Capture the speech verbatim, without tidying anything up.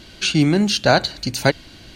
Chi Minh Stadt, die zweitgrößte